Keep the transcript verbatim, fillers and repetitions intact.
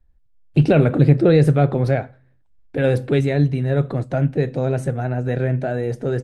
Y claro, la colegiatura ya se paga como sea, pero después ya el dinero constante de todas las semanas de renta, de esto, de